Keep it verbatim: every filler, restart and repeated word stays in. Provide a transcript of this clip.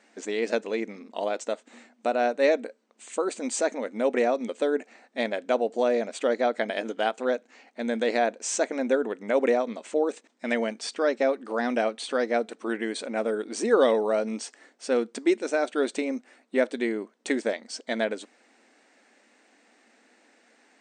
because the A's had the lead and all that stuff. But uh, they had first and second with nobody out in the third, and a double play and a strikeout kind of ended that threat. And then they had second and third with nobody out in the fourth, and they went strikeout, ground out, strikeout to produce another zero runs. So to beat this Astros team, you have to do two things, and that is